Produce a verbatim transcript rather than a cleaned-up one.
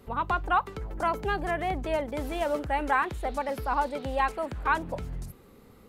Mahapatra प्रश्नगृह jail DG और crime branch सेपटे सहयोगी याकूब खान को